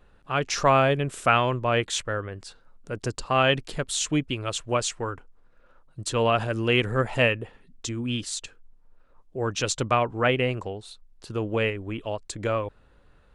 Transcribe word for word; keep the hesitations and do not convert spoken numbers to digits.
I tried and found by experiment that the tide kept sweeping us westward until I had laid her head due east, or just about right angles to the way we ought to go.